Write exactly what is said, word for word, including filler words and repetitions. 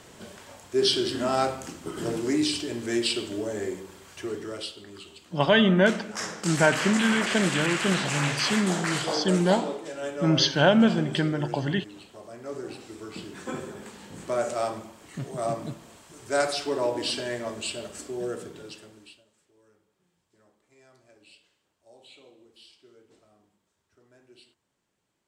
This is not the least invasive way to address the measles. وغاينات بعد ملي كنجاوبو نخدم السمنة المسفهمة نكمل قبلي. I know there's diversity, but um, um, that's what I'll be saying on the Senate floor if it does come to the Senate floor. And you know, Pam has also withstood um, tremendous